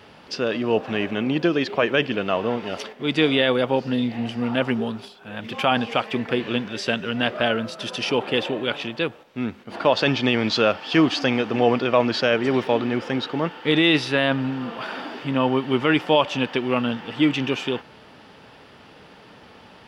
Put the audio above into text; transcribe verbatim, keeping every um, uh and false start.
Uh, your open evening. You do these quite regular now, don't you? We do, yeah. We have open evenings run every month um, to try and attract young people into the centre and their parents, just to showcase what we actually do. Mm. Of course, engineering's a huge thing at the moment around this area with all the new things coming. It is. Um, you know, we're very fortunate that we're on a, a huge industrial